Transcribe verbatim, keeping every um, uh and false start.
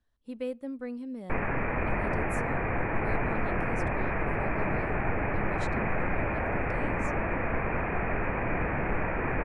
He bade them bring him in, and they did so, whereupon he kissed ground before Gharib, and wished him honor and length of days.